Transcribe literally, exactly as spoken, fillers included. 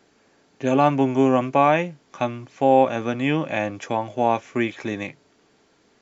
Jalan Bunga Rampai Camphor Avenue and Chung Hwa Free Clinic